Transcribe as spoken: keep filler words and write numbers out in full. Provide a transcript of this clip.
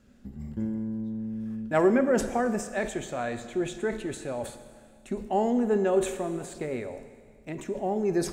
Now remember, as part of this exercise, to restrict yourselves to only the notes from the scale and to only this